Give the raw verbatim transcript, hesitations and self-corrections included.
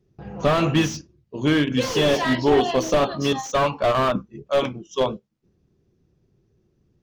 trente bis rue Lucien Hugo, soixante mille cent quarante et un Boussonne.